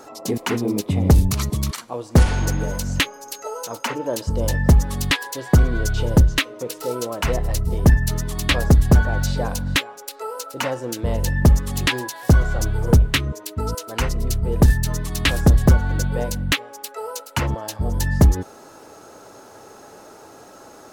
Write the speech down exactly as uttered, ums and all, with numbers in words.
Give, give him a chance. I was looking a mess. I'll put it on the stand. Just give me a chance. But stay on that I think. Cause I got shot. It doesn't matter to you cause I'm free. My nigga, you feel it. Cause I'm stuck in the back for my homies.